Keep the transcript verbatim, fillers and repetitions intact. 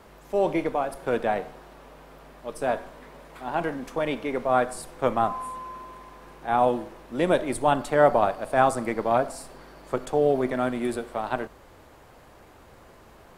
four gigabytes per day. What's that? one hundred twenty gigabytes per month. Our limit is one terabyte, one thousand gigabytes. For Tor, we can only use it for one hundred.